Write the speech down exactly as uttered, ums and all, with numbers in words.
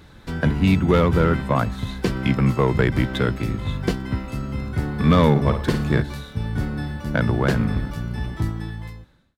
and heed well their advice, even though they be turkeys. Know what to kiss and when.